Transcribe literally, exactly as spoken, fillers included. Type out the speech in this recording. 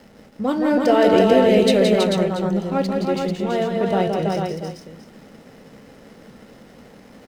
Monroe died a year later in London from the heart condition myocarditis.